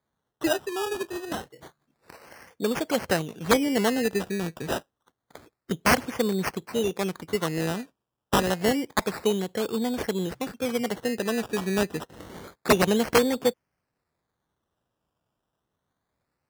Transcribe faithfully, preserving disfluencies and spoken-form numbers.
και όχι μόνο για τους δημότες. Νομίζω ότι αυτό είναι. Δεν είναι μόνο για τους δημότες. Υπάρχει φεμινιστική λοιπόν οπτική γωνία, αλλά δεν απευθύνεται, είναι ένας φεμινισμός που δεν απευθύνεται μόνο στους δημότες. Και για μένα αυτό είναι και